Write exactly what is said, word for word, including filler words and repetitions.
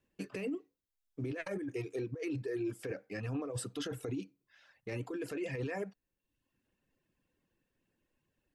التاني بيلاعب ال- ال- الباقي الد- الفرق. يعني هم لو ستاشر فريق، يعني كل فريق هيلاعب